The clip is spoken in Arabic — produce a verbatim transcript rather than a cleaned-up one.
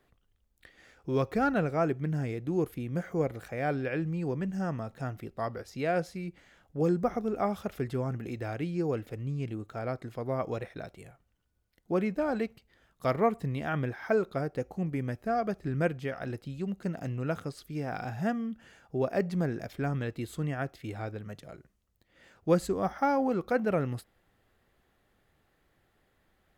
وكان الغالب منها يدور في محور الخيال العلمي، ومنها ما كان في طابع سياسي، والبعض الآخر في الجوانب الإدارية والفنية لوكالات الفضاء ورحلاتها. ولذلك قررت أني أعمل حلقة تكون بمثابة المرجع التي يمكن أن نلخص فيها أهم وأجمل الأفلام التي صنعت في هذا المجال، وسأحاول قدر المستطاع